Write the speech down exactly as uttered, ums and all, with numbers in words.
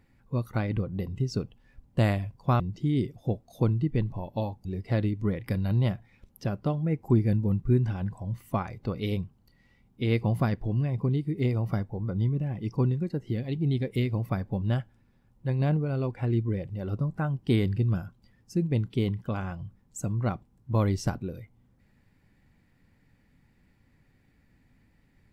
ว่าใครโดดเด่นที่สุดแต่ความที่หกคนที่เป็นผอ.หรือ calibrate กันนั้นเนี่ยจะต้องไม่คุยกันบนพื้นฐานของฝ่ายตัวเอง A ของฝ่ายผมไงคนนี้คือ A ของฝ่ายผมแบบนี้ไม่ได้อีกคนนึงก็จะเถียงอันนี้กินนี่กับ A ของฝ่ายผมนะดังนั้นเวลาเรา calibrate เนี่ยเราต้องตั้งเกณฑ์ขึ้นมาซึ่งเป็นเกณฑ์กลางสำหรับบริษัทเลย